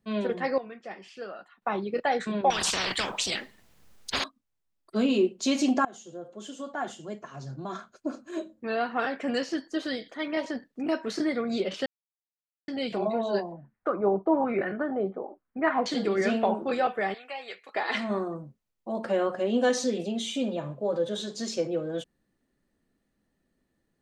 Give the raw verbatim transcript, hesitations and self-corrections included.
嗯，就是他给我们展示了他把一个袋鼠抱起来的照片。嗯、可以接近袋鼠的，不是说袋鼠会打人吗？没有，好像可能是就是他应该是应该不是那种野生，是那种就是动、哦、有动物园的那种，应该还是有人保护，要不然应该也不敢。嗯 ，OK OK， 应该是已经驯养过的，就是之前有人。